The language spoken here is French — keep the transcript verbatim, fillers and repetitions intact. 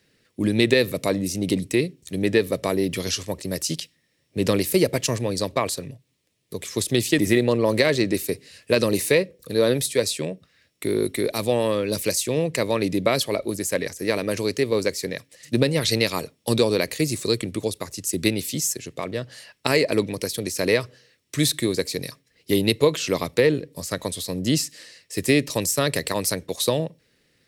où le MEDEF va parler des inégalités, le MEDEF va parler du réchauffement climatique, mais dans les faits, il n'y a pas de changement, ils en parlent seulement. Donc il faut se méfier des éléments de langage et des faits. Là, dans les faits, on est dans la même situation que, qu'avant l'inflation, qu'avant les débats sur la hausse des salaires, c'est-à-dire la majorité va aux actionnaires. De manière générale, en dehors de la crise, il faudrait qu'une plus grosse partie de ces bénéfices, je parle bien, aille à l'augmentation des salaires plus qu'aux actionnaires. Il y a une époque, je le rappelle, en cinquante soixante-dix, c'était trente-cinq à quarante-cinq pour cent.